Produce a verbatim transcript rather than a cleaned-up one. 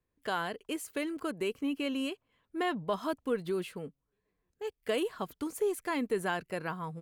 کار اس film کو دیکھنے کے لیے میں بہت پرجوش ہوں! میں کئی ہفتوں سے اس کا انتظار کر رہا ہوں۔